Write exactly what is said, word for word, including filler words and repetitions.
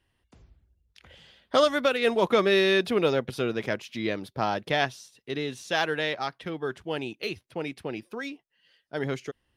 Hello, everybody, and welcome to another episode of the Couch G Ms podcast. It is Saturday, October twenty-eighth, twenty twenty-three. I'm your host,